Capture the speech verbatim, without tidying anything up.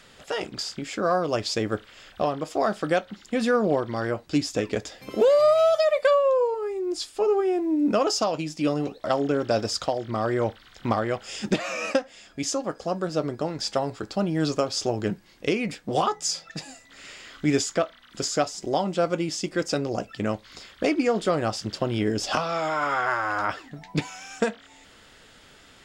Thanks, you sure are a lifesaver. Oh, and before I forget, here's your reward, Mario. Please take it. Woo, there it goes! For the win! Notice how he's the only elder that is called Mario. Mario. We Silver Clubbers have been going strong for twenty years with our slogan. Age? What? We discuss, discuss longevity, secrets, and the like, you know. Maybe you'll join us in twenty years. Ha!